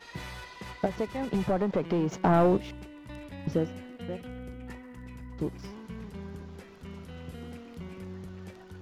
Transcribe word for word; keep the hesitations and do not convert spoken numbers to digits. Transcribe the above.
A second important factor is how users tools.